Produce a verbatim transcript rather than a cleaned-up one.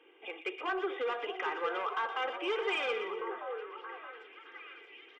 ¿Cuándo se va a aplicar? Bueno, a partir del